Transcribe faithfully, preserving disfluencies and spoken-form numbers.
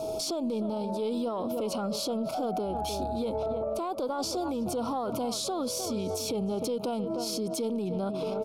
圣灵呢也有非常深刻的体验。在他得到圣灵之后，在受洗前的这段时间里呢，